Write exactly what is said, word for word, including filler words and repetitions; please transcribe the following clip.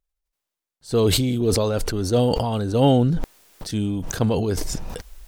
So he was all left to his own on his own to come up with